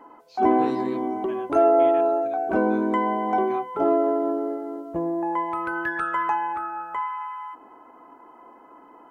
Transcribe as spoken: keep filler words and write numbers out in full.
Yo me digamos hasta la tranquera, hasta la puerta del campo, hasta que